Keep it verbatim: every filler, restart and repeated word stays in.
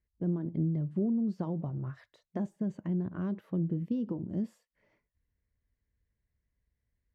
wenn man in der Wohnung sauber macht, dass das eine Art von Bewegung ist,